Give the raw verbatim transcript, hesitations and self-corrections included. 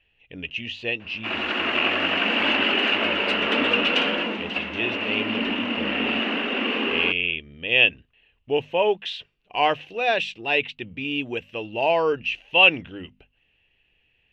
and that you sent Jesus to die. It's in his name that we pray. Amen. Well, folks, our flesh likes to be with the large fun group.